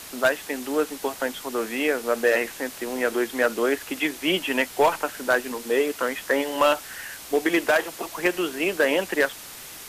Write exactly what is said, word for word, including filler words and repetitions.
Cidade tem duas importantes rodovias, a B R cento e um e a duzentos e sessenta e dois, que divide, né, corta a cidade no meio, então a gente tem uma mobilidade um pouco reduzida entre as